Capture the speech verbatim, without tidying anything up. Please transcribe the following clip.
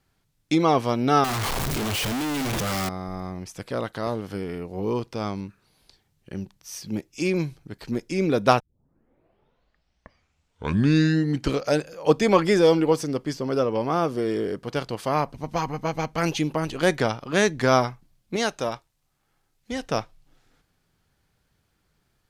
עם ההבנה, עם השנים, אתה מסתכל על הקהל ורואה אותם, הם צמאים וכמאים לדעת. אני מתר... אותי מרגיז היום לראות סטנדאפיסט עומד על הבמה ופותח את ההופעה, פאנצ'ים פאנצ'ים, רגע, רגע, מי אתה? מי אתה?